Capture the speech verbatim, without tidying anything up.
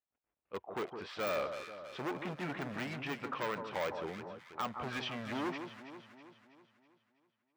equipped to serve. So what we can do, we can rejig the current title and position your